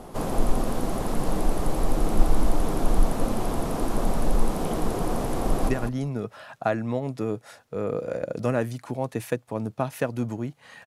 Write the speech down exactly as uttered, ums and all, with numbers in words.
berline allemande euh, dans la vie courante est faite pour ne pas faire de bruit.